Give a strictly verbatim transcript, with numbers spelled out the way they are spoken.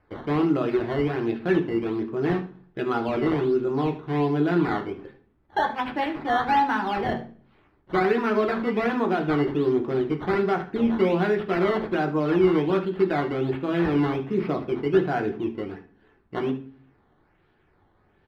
اسلام لایه‌های عمیق‌تری پیدا می‌کنه به مقاله امروز ما کاملا مربوطه. پس بریم سراغ مقاله. برای مقاله رو با این مقدمه شروع می‌کنه که چند وقت پیش شوهرش براش درباره رباتی که در دانشگاه ام آی تی ساخته شده تعریف می‌کنه. یعنی